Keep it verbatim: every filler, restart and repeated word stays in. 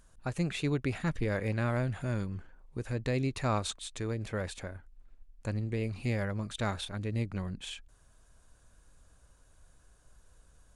I think she would be happier in our own home, with her daily tasks to interest her, than in being here amongst us and in ignorance.